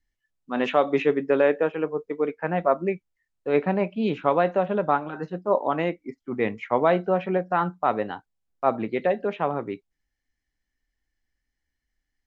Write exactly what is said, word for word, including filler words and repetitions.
মানে সব বিশ্ববিদ্যালয়ে তো আসলে ভর্তি পরীক্ষা নাই পাবলিক। তো এখানে কি সবাই তো আসলে বাংলাদেশে তো অনেক স্টুডেন্ট, সবাই তো আসলে চান্স পাবে না পাবলিক, এটাই তো স্বাভাবিক।